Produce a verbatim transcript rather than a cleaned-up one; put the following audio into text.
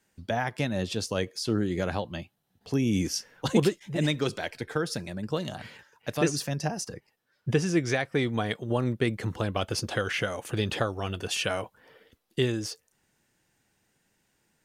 back in as just like, sir, you got to help me, please. Like, well, the, the, and then goes back to cursing him in Klingon. I thought this, it was fantastic. This is exactly my one big complaint about this entire show, for the entire run of this show, is